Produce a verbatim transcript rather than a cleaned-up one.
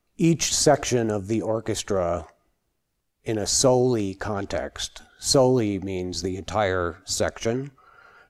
each section of the orchestra in a soli context. Soli means the entire section.